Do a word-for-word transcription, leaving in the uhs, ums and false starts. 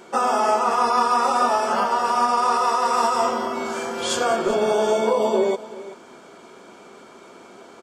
Shalom.